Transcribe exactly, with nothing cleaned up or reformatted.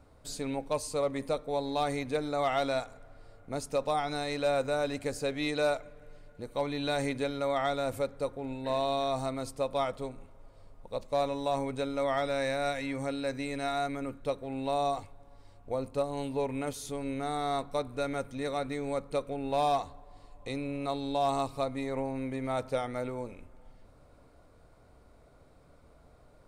النفس المقصرة بتقوى الله جل وعلا ما استطعنا إلى ذلك سبيلا، لقول الله جل وعلا: فاتقوا الله ما استطعتم. وقد قال الله جل وعلا: يا أيها الذين آمنوا اتقوا الله ولتنظر نفس ما قدمت لغد واتقوا الله إن الله خبير بما تعملون.